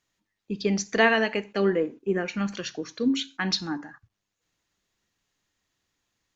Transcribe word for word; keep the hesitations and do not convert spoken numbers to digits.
I qui ens traga d'aquest taulell i dels nostres costums, ens mata.